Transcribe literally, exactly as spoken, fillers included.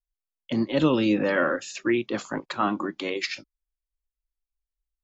In Italy there are three different congregations.